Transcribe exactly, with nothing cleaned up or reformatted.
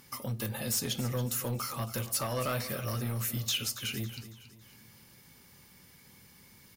Und den Hessischen Rundfunk hat er zahlreiche Radio-Features geschrieben.